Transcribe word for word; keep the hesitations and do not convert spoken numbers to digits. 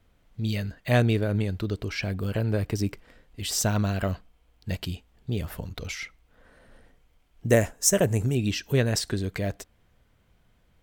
milyen elmével, milyen tudatossággal rendelkezik, és számára neki mi a fontos. De szeretnék mégis olyan eszközöket